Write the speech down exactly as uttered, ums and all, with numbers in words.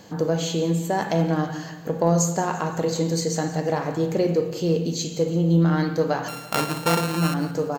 Padova Scienza è una proposta a trecentosessanta gradi e credo che i cittadini di Mantova, al di fuori di Mantova,